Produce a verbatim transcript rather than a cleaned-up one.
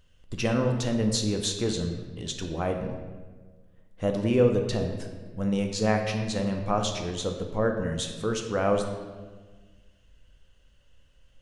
The general tendency of schism is to widen. Had Leo the Tenth, when the exactions and impostures of the partners first roused